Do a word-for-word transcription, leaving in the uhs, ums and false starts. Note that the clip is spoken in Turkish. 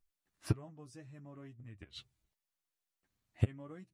Tromboze hemoroid nedir? Hemoroid,